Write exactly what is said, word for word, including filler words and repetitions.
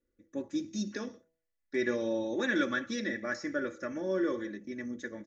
poquitito, pero bueno, lo mantiene, va siempre al oftalmólogo, que le tiene mucha confianza